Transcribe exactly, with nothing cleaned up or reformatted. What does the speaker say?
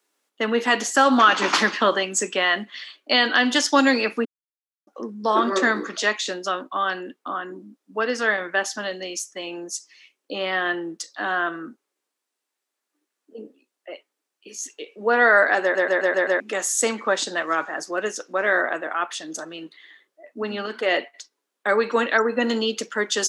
then we've had to sell modular buildings again. And I'm just wondering if we have long-term projections on, on, on what is our investment in these things, and um, is, what are our other, other, other, other, I guess, same question that Rob has. What is, what are our other options? I mean, when you look at, are we going, are we going to need to purchase